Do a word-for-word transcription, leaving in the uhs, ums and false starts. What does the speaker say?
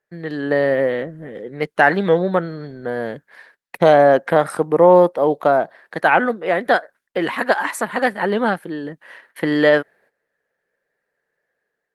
إن ال إن التعليم عمومًا ك كخبرات أو ك كتعلُّم يعني أنت الحاجة أحسن حاجة تتعلّمها في ال في ال